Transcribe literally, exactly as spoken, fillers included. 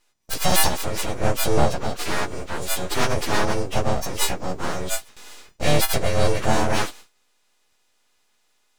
First officers have worked for multiple carbon bonds in common, double, and triple bonds. There is typically a go around